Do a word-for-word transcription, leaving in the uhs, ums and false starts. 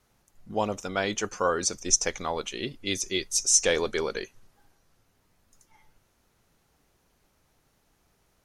One of the major pros of this technology is its scalability.